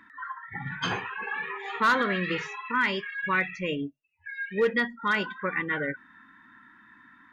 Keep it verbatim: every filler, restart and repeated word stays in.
Following this fight, Quartey would not fight for another